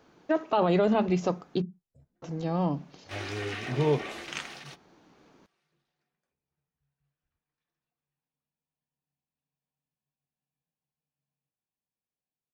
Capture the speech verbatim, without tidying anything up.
틀렸다 막 이런 사람도 있었거든요. 아, 네. 이거